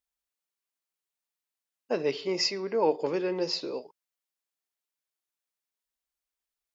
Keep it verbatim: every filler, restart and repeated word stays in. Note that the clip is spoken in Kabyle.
Ad ak-n-siwleɣ uqbel ad n-asuɣ.